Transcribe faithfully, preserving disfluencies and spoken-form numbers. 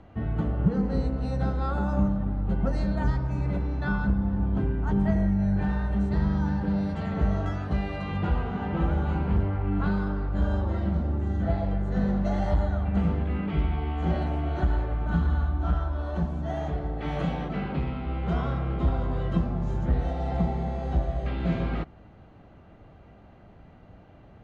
We'll make it alone, whether you like it or not. I turn around and shout it out. I'm going straight to hell, just like my mama said. I'm going straight.